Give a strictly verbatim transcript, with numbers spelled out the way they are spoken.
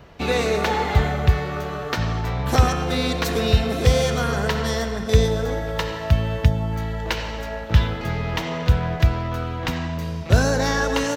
Caught between heaven and hell, but I will